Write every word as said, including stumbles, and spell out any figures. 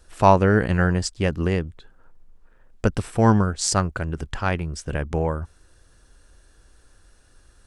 Father and Ernest yet lived, but the former sunk under the tidings that I bore.